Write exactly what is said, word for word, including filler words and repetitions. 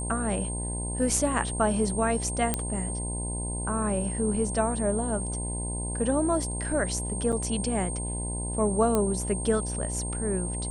I, who sat by his wife's deathbed, I, who his daughter loved, could almost curse the guilty dead, for woes the guiltless proved.